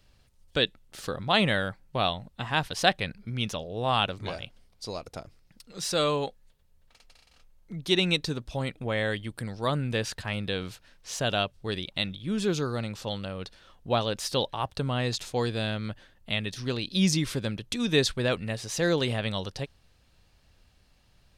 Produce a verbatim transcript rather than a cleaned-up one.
But for a miner, well, a half a second means a lot of money. Yeah, it's a lot of time. So getting it to the point where you can run this kind of setup where the end users are running full nodes while it's still optimized for them, and it's really easy for them to do this without necessarily having all the tech.